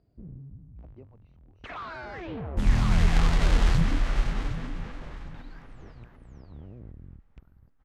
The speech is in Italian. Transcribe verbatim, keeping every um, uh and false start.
Abbiamo discusso.